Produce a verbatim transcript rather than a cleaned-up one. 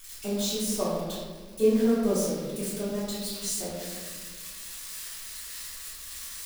and she thought, in her bosom, if the letters were safe.